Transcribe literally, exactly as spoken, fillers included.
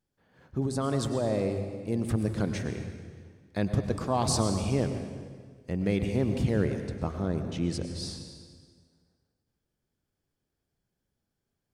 who was on his way in from the country, and put the cross on him and made him carry it behind Jesus.